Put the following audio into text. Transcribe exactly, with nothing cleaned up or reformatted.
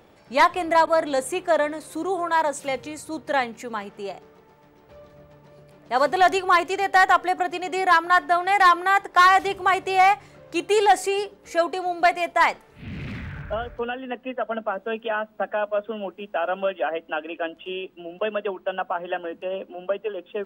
या केंद्रावर लसीकरण सुरू होणार असल्याची सूत्रांची माहिती आहे। याबद्दल अधिक माहिती देतात आपले प्रतिनिधी रामनाथ दवणे। रामनाथ, काय अधिक माहिती आहे? किती लसी शेवटी मुंबईत येत आहेत? सोनाली, नक्कीच आपण पाहतोय की आज सकाळपासून मोठी तारांबळ जी आहेत नागरिकांची मुंबईमध्ये उडताना पाहायला मिळते। मुंबईतील एकशे